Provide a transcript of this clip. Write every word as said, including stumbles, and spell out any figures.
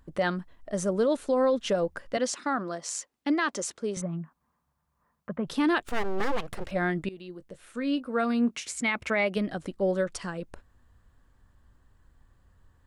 them as a little floral joke that is harmless and not displeasing. But they cannot for a moment compare in beauty with the free-growing snapdragon of the older type.